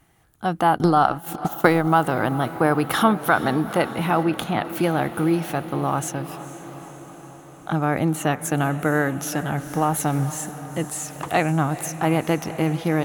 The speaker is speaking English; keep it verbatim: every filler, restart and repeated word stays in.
of that love for your mother and like where we come from, and that how we can't feel our grief at the loss of of our insects and our birds and our blossoms. It's, I don't know, it's, I, I, I hear it